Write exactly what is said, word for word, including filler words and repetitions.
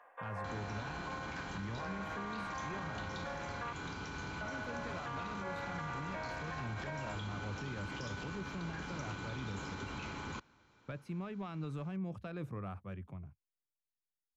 از قدرت یا نفوذ یا هر همونطوری که قبلا نوشتم همه افراد ممکنه در مقاطعی از کار خودشون نقش رهبری داشته باشن و تیمایی با اندازه‌های مختلف رو رهبری کنن.